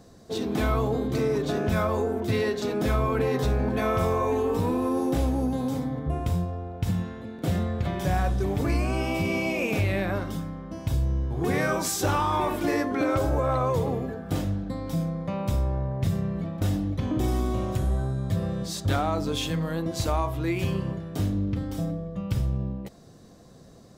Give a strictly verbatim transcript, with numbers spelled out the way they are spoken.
Did you know, did you know, did you know, did you know that the wind will softly blow? Stars are shimmering softly.